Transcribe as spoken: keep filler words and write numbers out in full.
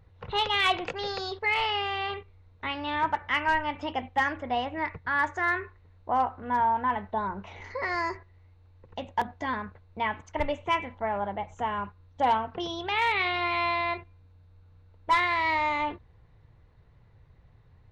Hey guys, it's me, Fern. I know, but I'm going to take a dump today. Isn't it awesome? Well, no, not a dunk. It's a dump. Now, it's going to be censored for a little bit, so don't be mad. Bye.